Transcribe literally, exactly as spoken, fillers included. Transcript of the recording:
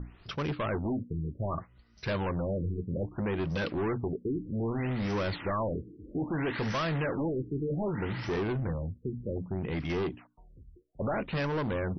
twenty-five weeks in the top. Tamela Mann has an estimated net worth of eight million U S dollars, which is a combined net worth with her husband, David Mann, since nineteen eighty-eight. About Tamela Mann's